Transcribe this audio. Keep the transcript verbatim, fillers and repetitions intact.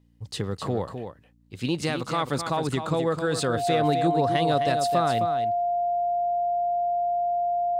to record. To record. If you need to have, you a, to conference have a conference call with your coworkers or a family Google Hangout, that's fine.